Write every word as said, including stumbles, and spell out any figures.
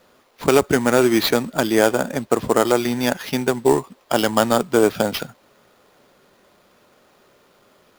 Fue la primera división aliada en perforar la línea Hindenburg alemana de defensa.